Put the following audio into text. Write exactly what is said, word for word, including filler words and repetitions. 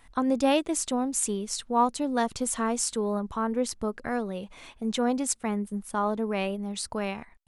On the day the storm ceased, Walter left his high stool and ponderous book early, and joined his friends in solid array in their square.